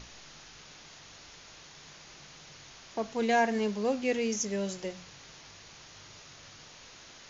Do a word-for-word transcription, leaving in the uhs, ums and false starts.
популярные блогеры и звезды